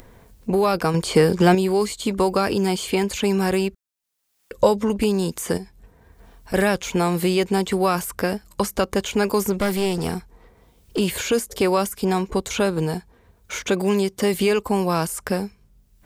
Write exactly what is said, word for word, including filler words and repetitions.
Błagam Cię, dla miłości Boga i Najświętszej Maryi, oblubienicy, racz nam wyjednać łaskę ostatecznego zbawienia i wszystkie łaski nam potrzebne, szczególnie tę wielką łaskę,